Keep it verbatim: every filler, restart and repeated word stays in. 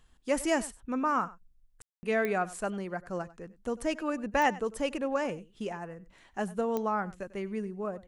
Yes, yes, Mama. Geryav suddenly recollected. They'll take away the bed, they'll take it away, he added, as though alarmed that they really would.